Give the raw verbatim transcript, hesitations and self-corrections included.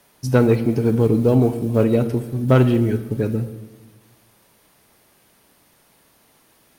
Z danych mi do wyboru domów, wariatów bardziej mi odpowiada.